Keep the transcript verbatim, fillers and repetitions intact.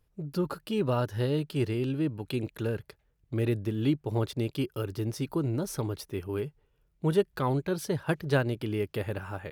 दुख की बात है कि रेलवे बुकिंग क्लर्क मेरे दिल्ली पहुँचने की अर्जेंसी को न समझते हुए मुझे काउंटर से हट जाने के लिए कह रहा है।